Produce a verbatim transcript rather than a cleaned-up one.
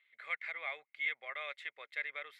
ଠାରୁ ଆଉ କିଏ ବଡ଼ ଅଛି ପଚାରିବାରୁ